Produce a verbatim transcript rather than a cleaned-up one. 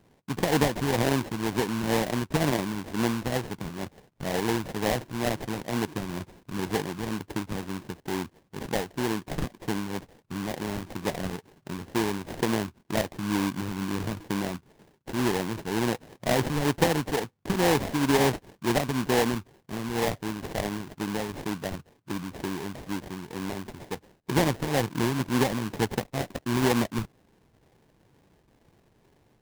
You play that to your hands when you're getting uh, on the camera, and the men does the camera. Uh, lean to the left and right on the camera, and we're getting at the end of two thousand fifteen. It's about feeling trapped in there and not wanting to get out, and the feeling of someone like you, you having your hands in them. It's really honestly, isn't it? Uh, so I recorded to Pinhole Studios with Adam Gorman, and I'm really happy with the sound. It's been well received by B B C introducing in Manchester. If you want to follow Liam, you can get him on Twitter at Liam.